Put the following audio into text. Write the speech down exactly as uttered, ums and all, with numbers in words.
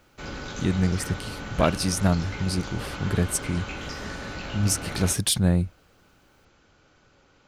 jednego z takich bardziej znanych muzyków greckiej muzyki klasycznej.